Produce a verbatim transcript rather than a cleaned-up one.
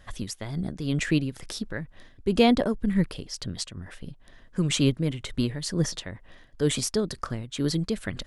Matthews then, at the entreaty of the keeper, began to open her case to Mister Murphy, whom she admitted to be her solicitor, though she still declared she was indifferent